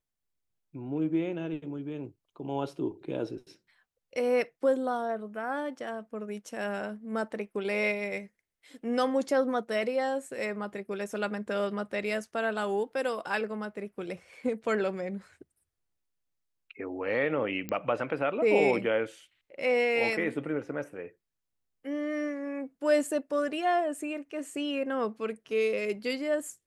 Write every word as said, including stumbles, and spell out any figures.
Muy bien, Ari, muy bien. ¿Cómo vas tú? ¿Qué haces? Eh, pues la verdad, ya por dicha, matriculé no muchas materias, eh, matriculé solamente dos materias para la U, pero algo matriculé, por lo menos. Qué bueno. ¿Y va- vas a empezarla o Sí. ya es... Ok, es Eh, tu primer semestre. mm, pues se podría decir que sí, ¿no? Porque yo ya es-